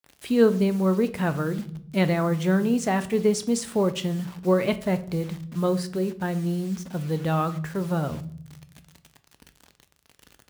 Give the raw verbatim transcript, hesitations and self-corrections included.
Few of them were recovered, and our journeys after this misfortune were effected mostly by means of the dog Travaux.